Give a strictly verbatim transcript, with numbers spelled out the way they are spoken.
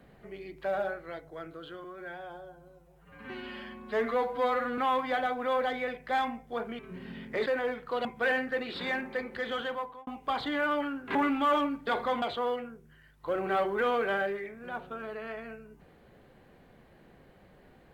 Mi guitarra cuando llora. Tengo por novia la aurora y el campo es mi... Es en el corazón prenden y sienten que yo llevo compasión, pulmón, yo con razón, con una aurora en la frente.